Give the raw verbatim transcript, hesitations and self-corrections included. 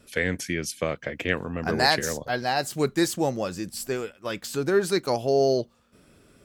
fancy as fuck. I can't remember and which that's, airline. And that's what this one was. It's the, like, so there's like a whole